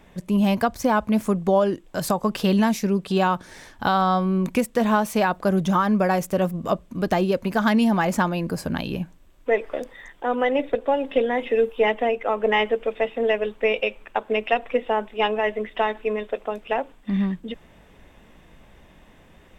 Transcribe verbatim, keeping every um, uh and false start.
करती हैं, कब से आपने फ़ुटबॉल सॉकर खेलना शुरू किया, आम, किस तरह से आपका रुझान बढ़ा इस तरफ, बताइए, अपनी कहानी हमारे सामने को सुनाइए। बिल्कुल, uh, मैंने फुटबॉल खेलना शुरू किया था एक ऑर्गेनाइजर प्रोफेशनल लेवल पे, एक अपने क्लब के साथ, young rising star female football club, जो